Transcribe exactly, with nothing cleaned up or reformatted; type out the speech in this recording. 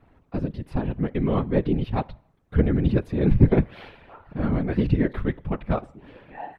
Also die Zeit hat man immer. Wer die nicht hat, könnt ihr mir nicht erzählen. Ein richtiger Quick-Podcast.